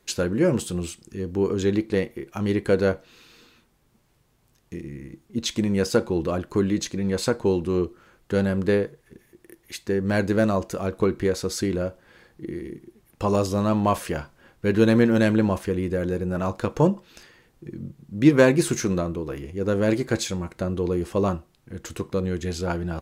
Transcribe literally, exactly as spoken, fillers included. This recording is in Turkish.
biliyor musunuz? E, bu özellikle Amerika'da e, içkinin yasak olduğu, alkollü içkinin yasak olduğu dönemde işte merdiven altı alkol piyasasıyla e, palazlanan mafya ve dönemin önemli mafya liderlerinden Al Capone bir vergi suçundan dolayı ya da vergi kaçırmaktan dolayı falan tutuklanıyor, cezaevine